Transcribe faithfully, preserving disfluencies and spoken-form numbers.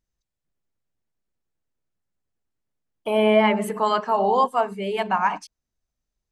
É, aí você coloca ovo, aveia, bate.